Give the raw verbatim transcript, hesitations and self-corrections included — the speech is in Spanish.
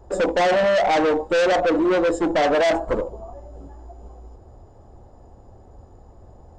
Su padre adoptó el apellido de su padrastro.